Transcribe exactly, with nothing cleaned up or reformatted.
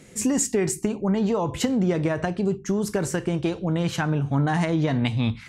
पिछले स्टेट्स थी उन्हें ये ऑप्शन दिया गया था कि वो चूज़ कर सकें कि उन्हें शामिल होना है या नहीं।